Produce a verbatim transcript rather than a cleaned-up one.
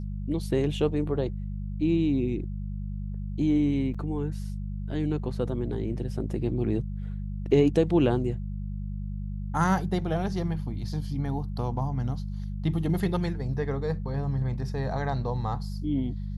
no sé, el shopping por ahí. Y, y ¿cómo es? Hay una cosa también ahí interesante que me olvidó. Eh, Itaipulandia. Ah, y Taipulandia sí ya me fui. Ese sí me gustó, más o menos. Tipo, yo me fui en dos mil veinte, creo que después de dos mil veinte se agrandó más. Mm.